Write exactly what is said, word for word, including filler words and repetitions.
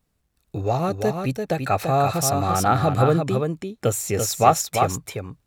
वातपित्तकफाः समानाः भवन्ति तस्य स्वास्थ्यं